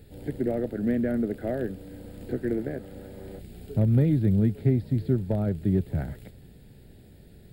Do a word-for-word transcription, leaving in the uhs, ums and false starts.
Picked the dog up and ran down to the car and took her to the vet. Amazingly, Casey survived the attack.